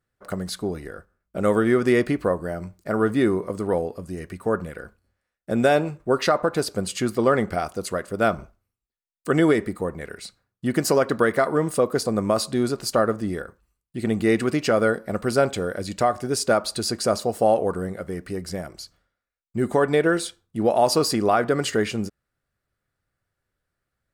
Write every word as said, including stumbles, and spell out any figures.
upcoming school year, an overview of the A P program, and a review of the role of the A P coordinator. And then, workshop participants choose the learning path that's right for them. For new A P coordinators, you can select a breakout room focused on the must-dos at the start of the year. You can engage with each other and a presenter as you talk through the steps to successful fall ordering of A P exams. New coordinators, you will also see live demonstrations